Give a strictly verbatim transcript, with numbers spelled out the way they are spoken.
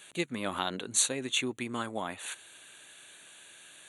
Give me your hand and say that you will be my wife.